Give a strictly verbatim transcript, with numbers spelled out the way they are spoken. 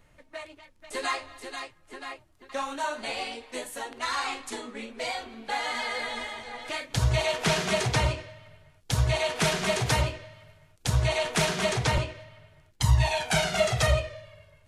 Tonight, tonight, tonight, gonna make this a night to remember. Get, get, get, get ready. Get, get, get ready. Get, get, get ready.